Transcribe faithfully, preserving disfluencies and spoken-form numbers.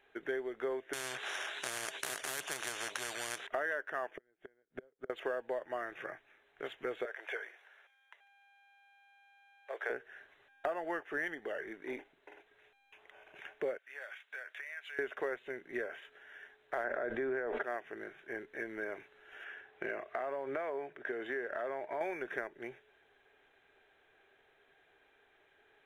that they would go through. I think it's a good one. I got confidence in it. That, that's where I bought mine from. That's the best I can tell you. Okay. I don't work for anybody. But yes, that, to answer his question, yes. I, I do have confidence in, in them. Now, I don't know because, yeah, I don't own the company.